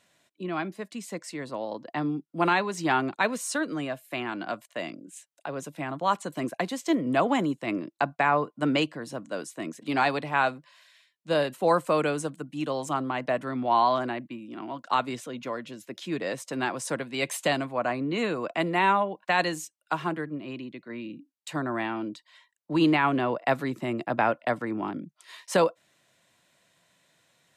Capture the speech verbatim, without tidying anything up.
You know, I'm fifty-six years old. And when I was young, I was certainly a fan of things. I was a fan of lots of things. I just didn't know anything about the makers of those things. You know, I would have the four photos of the Beatles on my bedroom wall, and I'd be, you know, obviously George is the cutest. And that was sort of the extent of what I knew. And now that is a one hundred eighty degree turnaround. We now know everything about everyone. So